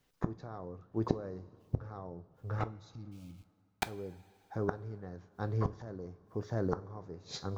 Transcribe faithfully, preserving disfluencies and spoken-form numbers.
Bwytawr, bwytweu, nghawl, nghamsiri, hywyn, hywyn, anhunedd, anhunllelu, pwllheli, anghofus,